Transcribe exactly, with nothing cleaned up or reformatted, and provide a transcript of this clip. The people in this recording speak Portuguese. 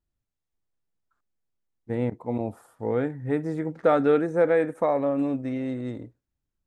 Bem, como foi? Redes de computadores era ele falando de